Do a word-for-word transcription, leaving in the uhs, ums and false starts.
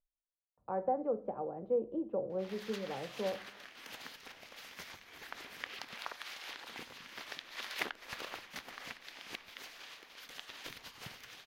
而单就甲烷这一种温室气体来说，